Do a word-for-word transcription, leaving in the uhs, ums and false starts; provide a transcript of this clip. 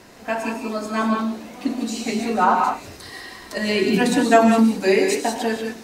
Wakacje, którą znam kilkudziesięciu lat i wreszcie udało mi się być, także